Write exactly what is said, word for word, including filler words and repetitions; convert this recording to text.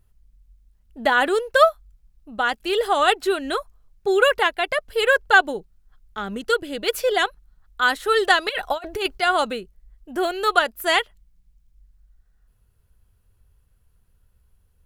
দারুণ তো! বাতিল হওয়ার জন্য পুরো টাকাটা ফেরত পাবো। আমি তো ভেবেছিলাম আসল দামের অর্ধেকটা হবে। ধন্যবাদ স্যার।